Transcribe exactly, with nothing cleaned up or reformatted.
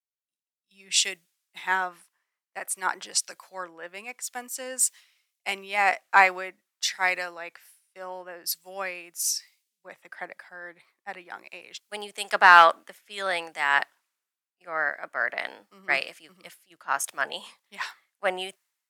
you should have, that's not just the core living expenses. And yet I would try to like fill those voids with a credit card at a young age. When you think about the feeling that you're a burden, mm-hmm. right? If you mm-hmm. if you cost money. Yeah. When you